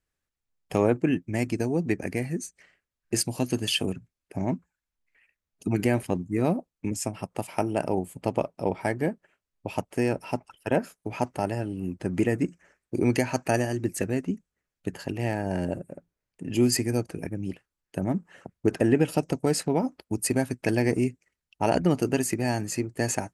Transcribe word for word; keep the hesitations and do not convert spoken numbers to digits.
توابل ماجي دوت بيبقى جاهز، اسمه خلطة الشاورما. تمام. تقوم جاي مفضياه مثلا، حطها في حلة أو في طبق أو حاجة، وحطيها حط الفراخ وحط عليها التتبيلة دي، ويقوم جاي حط عليها علبة زبادي بتخليها جوسي كده وبتبقى جميلة. تمام. وتقلبي الخلطة كويس في بعض وتسيبها في التلاجة إيه، على قد ما تقدري سيبيها، يعني سيب بتاع ساعتين